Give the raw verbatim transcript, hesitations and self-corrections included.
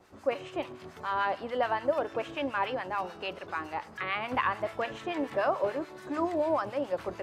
Question இதில் வந்து ஒரு கொஸ்டின் மாதிரி வந்து அவங்க கேட்டிருப்பாங்க. அண்ட் அந்த கொஸ்டினுக்கு ஒரு க்ளூவும் வந்து இங்கே கொடுத்து